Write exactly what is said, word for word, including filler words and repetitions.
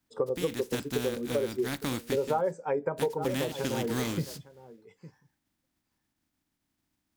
con otro sí, propósito the, the, muy parecido. Pero sabes, ahí tampoco me cacha nadie.